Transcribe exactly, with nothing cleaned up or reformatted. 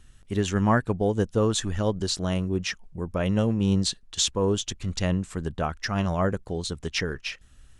It is remarkable that those who held this language were by no means disposed to contend for the doctrinal articles of the Church.